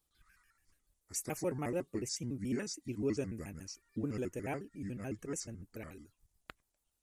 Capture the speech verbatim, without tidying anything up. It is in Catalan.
Està formada per cinc vies i dues andanes, una lateral i una altra central.